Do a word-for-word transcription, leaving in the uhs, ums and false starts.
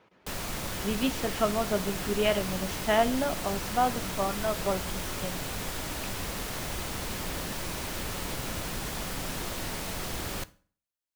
Rivista il famoso avventuriere menestello Oswald von Wolkenstein.